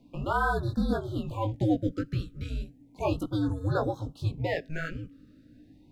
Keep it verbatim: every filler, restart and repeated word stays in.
หน้านี่ก็ยังเห็นทำตัวปกติดีใครจะไปรู้ล่ะว่าเขาคิดแบบนั้น